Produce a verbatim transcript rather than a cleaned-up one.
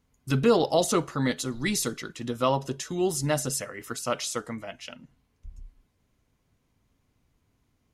The bill also permits a researcher to develop the tools necessary for such circumvention.